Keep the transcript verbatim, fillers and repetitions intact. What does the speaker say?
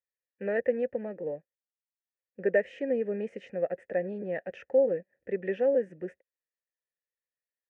Но это не помогло. Годовщина его месячного отстранения от школы приближалась с быстрой